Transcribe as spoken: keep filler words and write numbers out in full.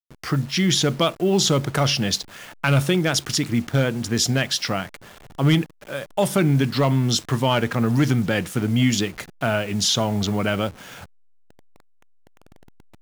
producer, but also a percussionist. And I think that's particularly pertinent to this next track. I mean, uh, often the drums provide a kind of rhythm bed for the music uh, in songs and whatever.